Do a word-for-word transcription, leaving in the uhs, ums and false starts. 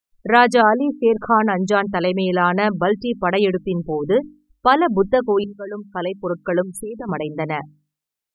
ராஜா அலி ஷேர்கான் அஞ்சான் தலைமையிலான பல்டி படையெடுப்பின் போது பல புத்த கோயில்களும் கலைப்பொருட்களும் சேதமடைந்தன.